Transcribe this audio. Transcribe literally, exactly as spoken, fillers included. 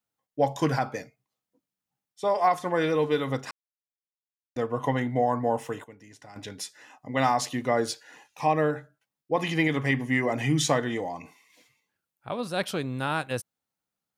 what could have been. So after my little bit of a tangent, they're becoming more and more frequent, these tangents. I'm going to ask you guys, Connor, what do you think of the pay-per-view and whose side are you on? I was actually not as